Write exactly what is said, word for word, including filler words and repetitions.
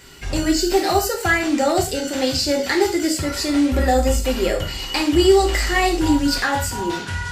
in which you can also find those information under the description below this video, and we will kindly reach out to you.